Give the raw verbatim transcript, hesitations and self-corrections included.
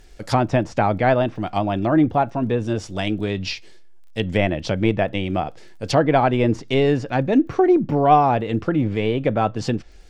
a content style guideline for my online learning platform business, Language Advantage. So I've made that name up. The target audience is, I've been pretty broad and pretty vague about this. Inf-